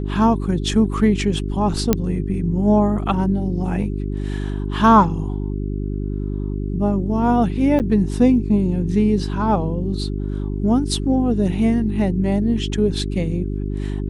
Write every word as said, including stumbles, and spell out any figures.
How could two creatures possibly be more unlike? How? But while he had been thinking of these hows, once more the hen had managed to escape,